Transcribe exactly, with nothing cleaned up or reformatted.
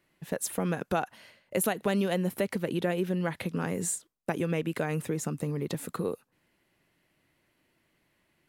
benefits from it. But it's like when you're in the thick of it, you don't even recognise that you're maybe going through something really difficult.